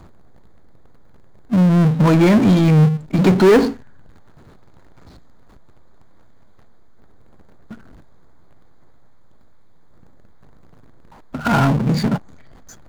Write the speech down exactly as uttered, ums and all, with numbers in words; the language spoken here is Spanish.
Mm, muy bien, ¿y, y qué estudias? Ah, buenísimo.